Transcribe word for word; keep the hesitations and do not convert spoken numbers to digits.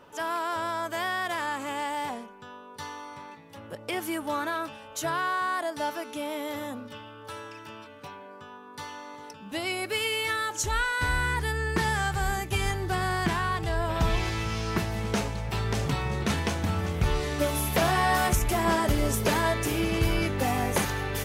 all that I had. But if you wanna try to love again, baby, I'll try to love again. But I know the first cut is the deepest.